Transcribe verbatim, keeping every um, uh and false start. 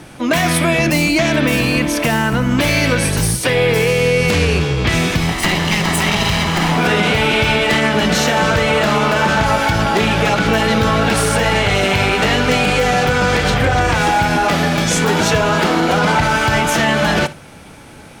Mess with the enemy, it's kinda needless to say. Take it deep, play it and then shout it all out. We got plenty more to say than the average crowd. Switch on the lights and the